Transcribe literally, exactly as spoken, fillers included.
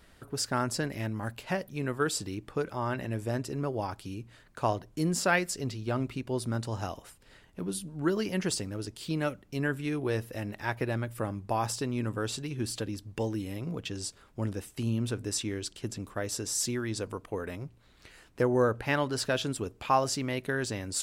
Wisconsin and Marquette University put on an event in Milwaukee called Insights into Young People's Mental Health. It was really interesting. There was a keynote interview with an academic from Boston University who studies bullying, which is one of the themes of this year's Kids in Crisis series of reporting. There were panel discussions with policymakers and